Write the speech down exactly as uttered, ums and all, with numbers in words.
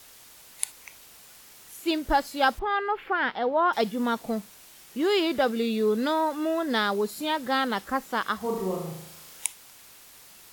Simpasuapon no fa ewo adwumako U E W no mu na wosua Ghana kasa ahodo no.